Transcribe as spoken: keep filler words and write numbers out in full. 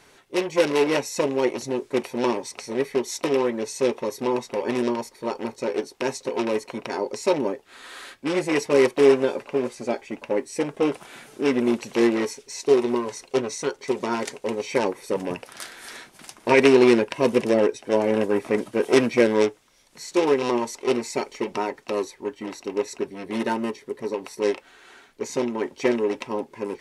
In general, yes, sun weight is not good for masks, and if you're storing a surplus mask, or any mask for that matter, it's best to always keep it out of sunlight. The easiest way of doing that, of course, is actually quite simple. All you need to do is store the mask in a satchel bag on a shelf somewhere. Ideally in a cupboard where it's dry and everything, but in general, storing a mask in a satchel bag does reduce the risk of U V damage, because obviously the sunlight generally can't penetrate